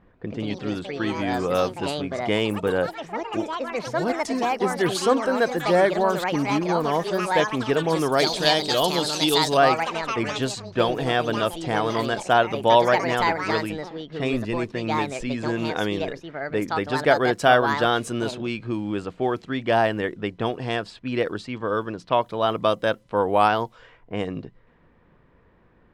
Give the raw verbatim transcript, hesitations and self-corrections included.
continue through this preview of this week's game, but uh, what do, is there something that the Jaguars can do on offense that can get them on the right track? It almost feels like they just don't have enough talent on that side of the ball right now to really change anything mid-season. I mean, they, they just got rid of Tyron Johnson this week, who is a four three guy, and they they don't have speed at receiver. Urban has talked a lot about that for a while, and